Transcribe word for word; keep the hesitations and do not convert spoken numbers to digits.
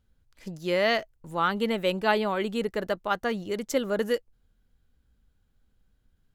ஐய, வாங்கின வெங்காயம் அழுகி இருக்கிறத பார்த்தா எரிச்சல் வருது.